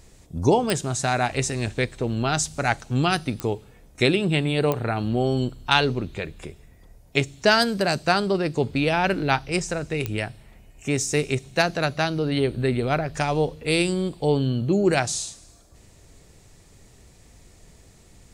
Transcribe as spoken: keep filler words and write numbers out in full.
Gómez Mazara es en efecto más pragmático que el ingeniero Ramón Alburquerque. Están tratando de copiar la estrategia que se está tratando de, de llevar a cabo en Honduras.